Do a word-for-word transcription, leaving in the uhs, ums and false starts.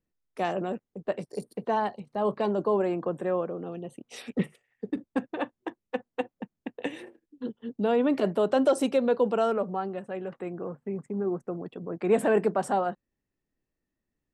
Claro, ¿no? Está, est- est- está, está buscando cobre y encontré oro, una buena así. No, a mí me encantó, tanto así que me he comprado los mangas, ahí los tengo. Sí, sí me gustó mucho, porque quería saber qué pasaba.